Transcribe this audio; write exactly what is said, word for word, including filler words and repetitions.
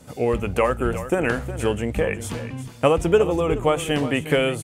or the darker, thinner Zildjian case? Now that's a bit of a loaded question because